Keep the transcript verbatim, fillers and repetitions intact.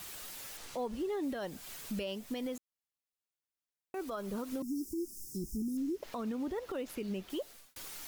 অভিনন্দন, bank manager বন্ধক নোহোৱাকৈ আপুনি অনুমোদন কৰিছিল নেকি?